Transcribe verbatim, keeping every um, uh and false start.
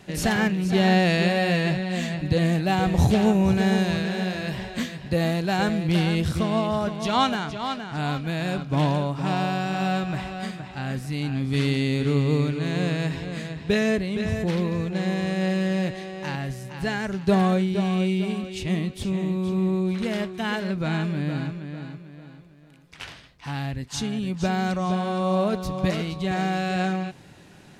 سنگ دلم خونه دلم میخواد جانم همه با هم از این ویرونه بریم خونه از دردایی که توی قلبمه هرچی برات بگم